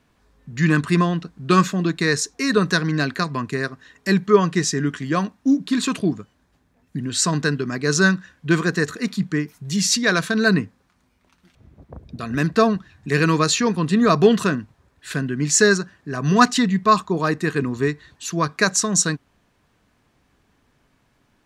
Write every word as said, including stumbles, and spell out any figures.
D'une imprimante, d'un fond de caisse et d'un terminal carte bancaire, elle peut encaisser le client où qu'il se trouve. Une centaine de magasins devraient être équipés d'ici à la fin de l'année. Dans le même temps, les rénovations continuent à bon train. Fin deux mille seize, la moitié du parc aura été rénové, soit quatre cent cinquante.